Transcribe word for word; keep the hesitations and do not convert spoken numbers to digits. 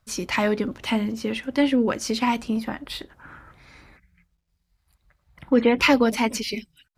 起他有点不太能接受，但是我其实还挺喜欢吃的。我觉得泰国菜其实